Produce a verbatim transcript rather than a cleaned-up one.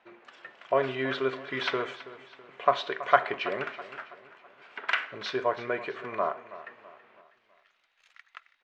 I'm going to use a little piece of plastic packaging and see if I can make it from that.